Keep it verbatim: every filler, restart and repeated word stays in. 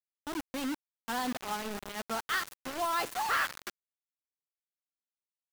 and I never asked why.